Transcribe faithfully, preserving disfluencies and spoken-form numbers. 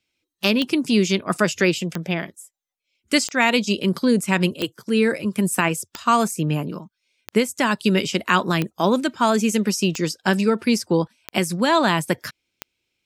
any confusion or frustration from parents. This strategy includes having a clear and concise policy manual. This document should outline all of the policies and procedures of your preschool, as well as the